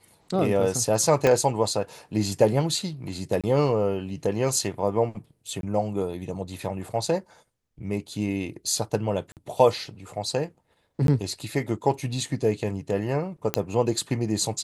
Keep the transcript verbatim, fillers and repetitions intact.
Ah, Et euh, intéressant. c'est assez intéressant de voir ça. Les Italiens aussi. Les Italiens, euh, l'italien, c'est vraiment, c'est une langue euh, évidemment différente du français, mais qui est certainement la plus proche du français. Mhm. Et ce qui fait que quand tu discutes avec un Italien, quand tu as besoin d'exprimer des sentiments,